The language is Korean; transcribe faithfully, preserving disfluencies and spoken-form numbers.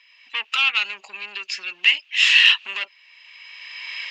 걸까라는 고민도 드는데 뭔가